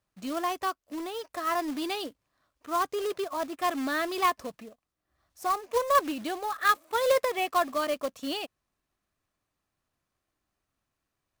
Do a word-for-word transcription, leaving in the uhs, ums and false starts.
दियोलाई त कुनै कारण बिनै प्रतिलिपि अधिकार मामिला थोपियो। सम्पूर्ण भिडियो म आफैले त रेकर्ड गरेको थिएँ।